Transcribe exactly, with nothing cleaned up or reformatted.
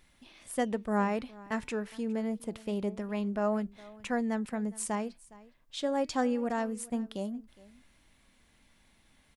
said the bride, after a few minutes had faded the rainbow and turned them from its sight. "Shall I tell you what I was thinking?"